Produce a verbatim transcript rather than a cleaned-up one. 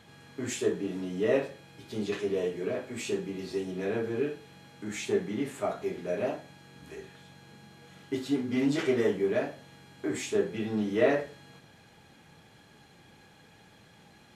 Üçte birini yer, ikinci hileye göre üçte biri zenginlere verir, üçte biri fakirlere verir. İki, birinci hileye göre üçte birini yer,